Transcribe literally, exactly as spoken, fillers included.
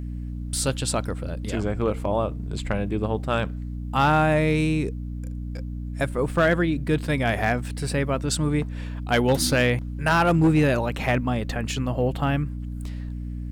Such a sucker for that. Yeah. That's exactly what Fallout is trying to do the whole time. I, for every good thing I have to say about this movie, I will say not a movie that like had my attention the whole time.